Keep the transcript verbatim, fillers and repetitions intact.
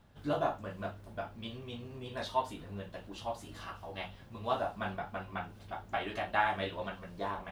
แล้วแบบเหมือนแบบแบบมิ้นมิ้นมิ้นชอบสีน้ำเงินแต่กูชอบสีขาวไงมึงว่าแบบมันแบบมันมันแบบไปด้วยกันได้ไหมหรือว่ามันมันยากไหม